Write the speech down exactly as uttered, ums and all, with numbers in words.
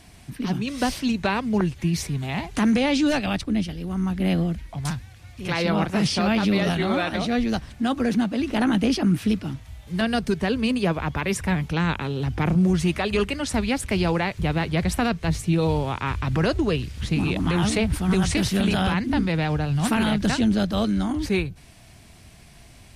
Flipar. A mi em va flipar moltíssim, eh? També ajuda que vaig conèixer l'Ewan McGregor. Home, I clar, això, llavors això, això també ajuda, ajuda no? no? Això ajuda. No, però és una pel·li que ara mateix em flipa. No, no, totalment, i a, a part és que, clar, la part musical... Jo el que no sabia és que hi haurà hi ha, hi ha aquesta adaptació a, a Broadway, o sigui, no, deu ser, deu ser flipant de, també veure'l, no? Fan adaptacions de tot, no? Sí.